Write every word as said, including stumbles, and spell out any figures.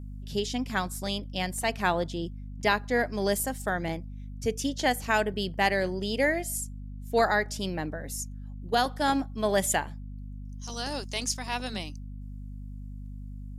education, counseling, and psychology, Doctor Melissa Furman, to teach us how to be better leaders for our team members. Welcome, Melissa. Hello, thanks for having me.